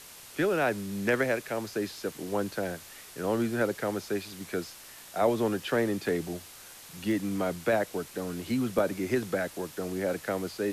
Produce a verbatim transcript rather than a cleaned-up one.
Phil and I never had a conversation except for one time. And the only reason we had a conversation is because I was on the training table getting my back work done. He was about to get his back work done. We had a conversation.